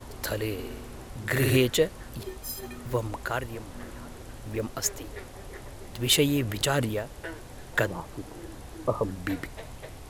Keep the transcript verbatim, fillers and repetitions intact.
स्थले गृहे च एवं कार्यं व्यम् अस्ति द्विषये विचार्य कदापि अहं बिभे।